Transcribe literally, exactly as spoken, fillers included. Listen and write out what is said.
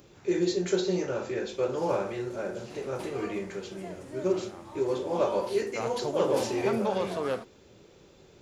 if it's interesting enough, yes, but no lah, I mean, I nothing, nothing really interests me, uh, because it was all about, it, it was all about saving money.